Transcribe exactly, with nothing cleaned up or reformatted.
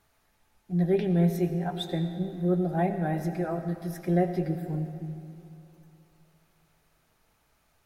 In regelmäßigen Abständen wurden reihenweise geordnete Skelette gefunden.